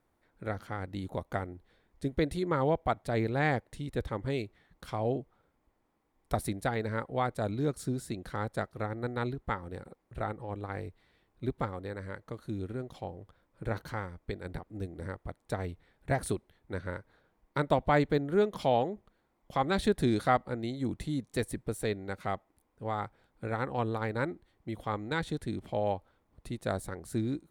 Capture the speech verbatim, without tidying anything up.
ราคาดีกว่ากันจึงเป็นที่มาว่าปัจจัยแรกที่จะทำให้เขาตัดสินใจนะฮะว่าจะเลือกซื้อสินค้าจากร้านนั้นๆหรือเปล่าเนี่ยร้านออนไลน์หรือเปล่าเนี่ยนะฮะก็คือเรื่องของราคาเป็นอันดับหนึ่งนะฮะปัจจัยแรกสุดนะฮะอันต่อไปเป็นเรื่องของความน่าเชื่อถือครับอันนี้อยู่ที่ เจ็ดสิบเปอร์เซ็นต์ นะครับว่าร้านออนไลน์นั้นมีความน่าเชื่อถือพอที่จะสั่งซื้อ